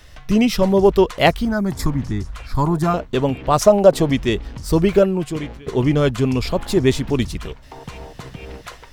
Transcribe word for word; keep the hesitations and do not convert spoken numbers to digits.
তিনি সম্ভবত একই নামের ছবিতে সরোজা এবং পাসাঙ্গা ছবিতে সোবিকান্নু চরিত্রে অভিনয়ের জন্য সবচেয়ে বেশি পরিচিত।